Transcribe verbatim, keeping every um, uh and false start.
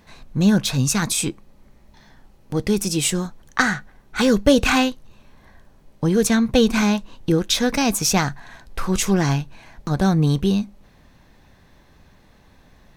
没有沉下去。我对自己说，啊，还有备胎。我又将备胎由车盖子下拖出来，跑到泥边。